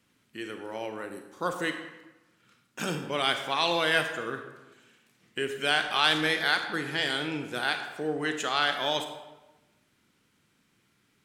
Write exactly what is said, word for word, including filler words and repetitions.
Either we're already perfect, but I follow after, if that I may apprehend that for which I also